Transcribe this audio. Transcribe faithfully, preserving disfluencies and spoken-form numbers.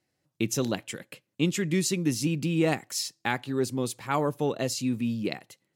It's electric. Introducing the Z D X, Acura's most powerful S U V yet.